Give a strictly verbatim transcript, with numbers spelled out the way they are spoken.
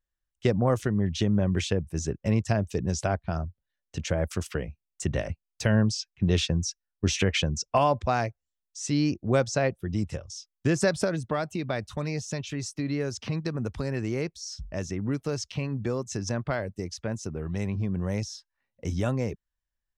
Get more from your gym membership. Visit anytime fitness dot com to try it for free today. Terms, conditions, restrictions all apply. See website for details. This episode is brought to you by twentieth Century Studios' Kingdom of the Planet of the Apes. As a ruthless king builds his empire at the expense of the remaining human race, a young ape